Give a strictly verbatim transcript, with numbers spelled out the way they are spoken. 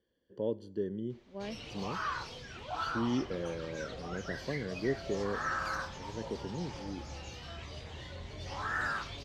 Part du demi Ouais. dimanche. Puis, euh, on est en train, un gars qui est juste à côté de nous, il dit